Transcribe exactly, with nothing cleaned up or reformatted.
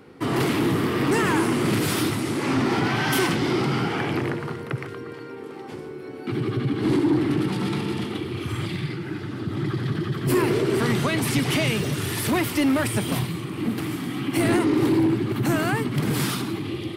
From whence you came, swift and merciful.